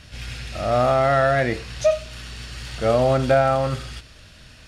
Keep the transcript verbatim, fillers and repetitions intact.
Alrighty. Going down.